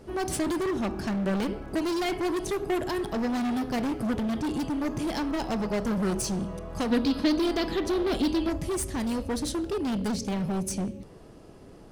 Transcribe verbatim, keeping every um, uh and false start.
মোহাম্মদ ফরিদুল হক খান বলেন, কুমিল্লায় পবিত্র কোরআন অবমাননাকারীর ঘটনাটি ইতিমধ্যে আমরা অবগত হয়েছি। খবরটি খতিয়ে দেখার জন্য ইতিমধ্যে স্থানীয় প্রশাসনকে নির্দেশ দেওয়া হয়েছে।